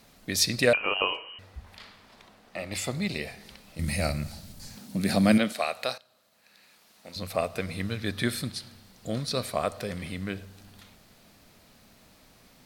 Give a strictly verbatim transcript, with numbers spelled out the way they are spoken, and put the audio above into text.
Wir sind ja eine Familie im Herrn. Und wir haben einen Vater, unseren Vater im Himmel. Wir dürfen unser Vater im Himmel